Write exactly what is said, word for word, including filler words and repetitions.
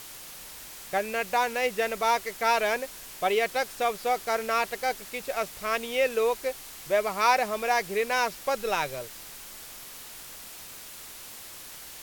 कन्नड्डा नहि जनबाक कारण पर्यटक सबसँ कर्नाटकक किछु स्थानीय लोक व्यवहार हमरा घृणास्पद लागल।